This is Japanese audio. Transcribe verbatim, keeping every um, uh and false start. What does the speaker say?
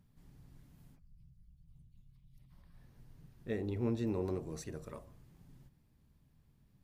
え、日本人の女の子が好きだから。